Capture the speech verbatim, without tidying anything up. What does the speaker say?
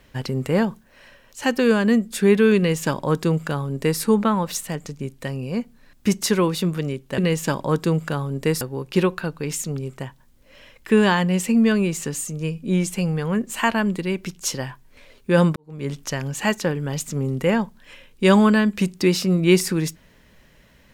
말인데요. 사도 요한은 죄로 인해서 어둠 가운데 소망 없이 살던 이 땅에 빛으로 오신 분이 있다. 인해서 어둠 가운데 라고 기록하고 있습니다. 그 안에 생명이 있었으니 이 생명은 사람들의 빛이라. 요한복음 일 장 사 절 말씀인데요. 영원한 빛 되신 예수 그리스도